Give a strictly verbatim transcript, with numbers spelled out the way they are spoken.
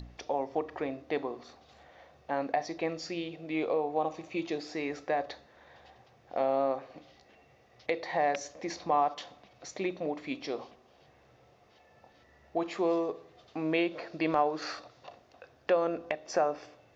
or footprint tables. And as you can see, the uh, one of the features says that uh, it has the smart sleep mode feature, which will make the mouse turn itself